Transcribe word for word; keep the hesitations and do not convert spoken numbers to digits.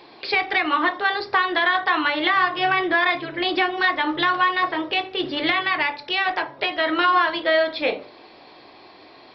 ક્ષેત્રે મહત્વનું સ્થાન ધરાવતા મહિલા આગેવાન દ્વારા ચૂંટણી જંગમાં ઝંપલાવવાના સંકેતથી જિલ્લાના રાજકીય તખતે ગરમાવો આવી ગયો છે।